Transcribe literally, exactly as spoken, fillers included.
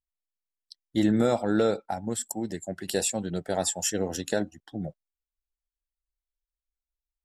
Il meurt le à Moscou des complications d'une opération chirurgicale du poumon.